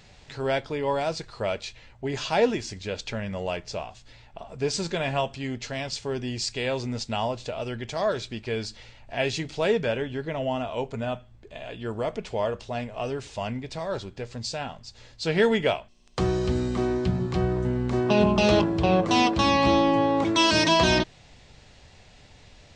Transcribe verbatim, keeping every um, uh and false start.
correctly or as a crutch, we highly suggest turning the lights off. Uh, this is going to help you transfer these scales and this knowledge to other guitars, because as you play better, you're going to want to open up uh, your repertoire to playing other fun guitars with different sounds. So here we go.